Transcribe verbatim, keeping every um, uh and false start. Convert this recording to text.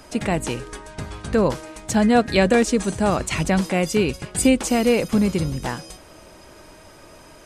시까지 또 저녁 여덟 시부터 자정까지 세 차례 보내드립니다.